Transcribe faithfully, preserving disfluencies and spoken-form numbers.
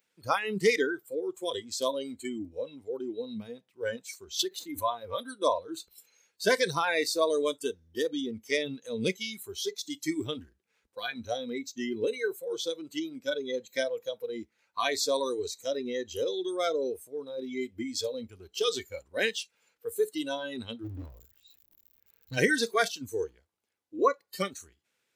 Time Tater, four twenty, selling to one forty-one Ranch for six thousand five hundred dollars. Second high seller went to Debbie and Ken Elnicki for six thousand two hundred dollars. Primetime H D Linear four seventeen Cutting Edge Cattle Company. High seller was Cutting Edge Eldorado four ninety-eight B, selling to the Chuzzicut Ranch for five thousand nine hundred dollars. Now here's a question for you. What country